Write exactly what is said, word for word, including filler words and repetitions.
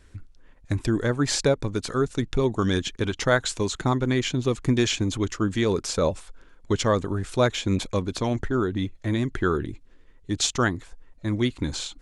And through every step of its earthly pilgrimage, it attracts those combinations of conditions which reveal itself, which are the reflections of its own purity and impurity, its strength and weakness.